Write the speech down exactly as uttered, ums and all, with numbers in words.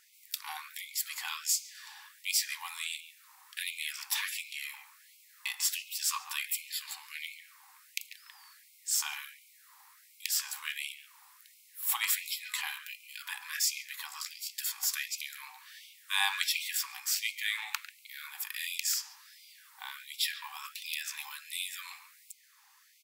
on these, because basically when the enemy is attacking you, it stops this update function from running. So this is really fully functioning code, but a bit messy because there's lots of different states going on. Um, we check if something's sleeping, and if it is, um, we check whether the key is anywhere near them.